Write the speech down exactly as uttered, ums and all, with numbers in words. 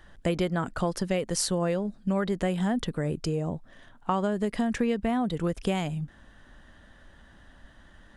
They did not cultivate the soil, nor did they hunt a great deal, although the country abounded with game.